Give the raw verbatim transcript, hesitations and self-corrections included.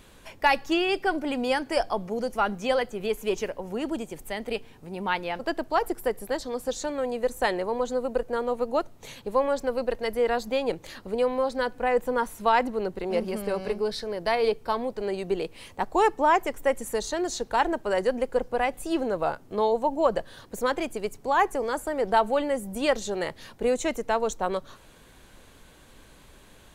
Какие комплименты будут вам делать весь вечер? Вы будете в центре внимания. Вот это платье, кстати, знаешь, оно совершенно универсальное. Его можно выбрать на Новый год, его можно выбрать на день рождения, в нем можно отправиться на свадьбу, например, mm-hmm. если вы приглашены, да, или к кому-то на юбилей. Такое платье, кстати, совершенно шикарно подойдет для корпоративного Нового года. Посмотрите, ведь платье у нас с вами довольно сдержанное, при учете того, что оно